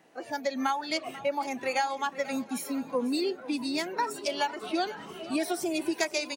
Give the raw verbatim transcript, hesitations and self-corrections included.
región del Maule hemos entregado más de veinticinco mil viviendas en la región y eso significa que hay